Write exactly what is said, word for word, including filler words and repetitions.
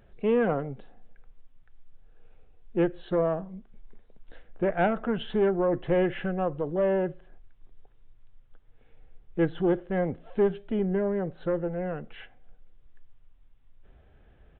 and it's uh, the accuracy of rotation of the lathe is within fifty millionths of an inch.